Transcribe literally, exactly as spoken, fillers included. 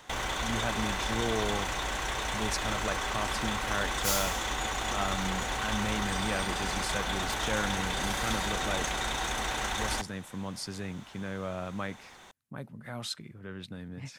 you had me draw this kind of like cartoon character um, and name him, yeah, which as you said was Jeremy, and he kind of looked like, what's his name from Monsters Incorporated, you know, uh, Mike, Mike Wazowski, whatever his name is.